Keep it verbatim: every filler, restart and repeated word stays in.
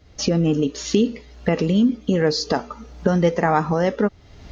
en Leipzig, Berlín y Rostock, donde trabajó de profesor.